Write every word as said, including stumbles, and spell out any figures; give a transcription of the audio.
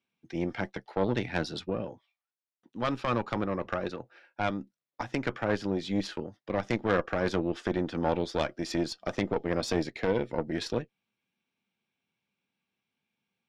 the impact that quality has as well. One final comment on appraisal. Um, I think appraisal is useful, but I think where appraisal will fit into models like this is, I think what we're going to see is a curve, obviously.